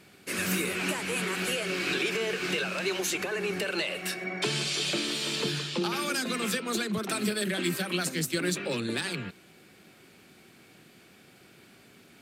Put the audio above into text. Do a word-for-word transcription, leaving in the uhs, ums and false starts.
Cadena cien. Líder de la radio musical en Internet. Ahora conocemos la importancia de realizar las gestiones online.